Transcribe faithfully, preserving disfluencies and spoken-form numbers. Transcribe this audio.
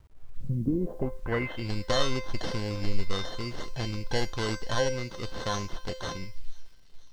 These take place in entirely fictional universes and incorporate elements of science fiction.